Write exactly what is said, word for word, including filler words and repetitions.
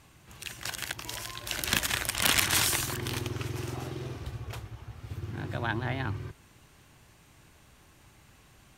Các bạn thấy không?